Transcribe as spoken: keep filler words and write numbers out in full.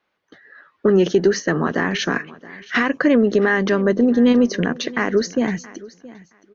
اون یکی دوست مادر شوهره. هر کاری میگی من انجام بده میگی نمیتونم. چه عروسی هستی؟